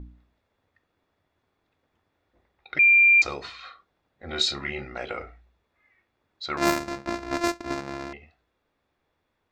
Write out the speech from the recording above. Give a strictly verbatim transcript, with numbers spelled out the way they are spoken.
Myself in a serene meadow, serene